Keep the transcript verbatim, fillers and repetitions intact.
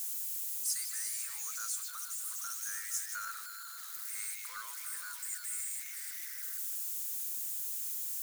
Sí, Medellín y Bogotá son parte importante de visitar eh, Colombia. Tiene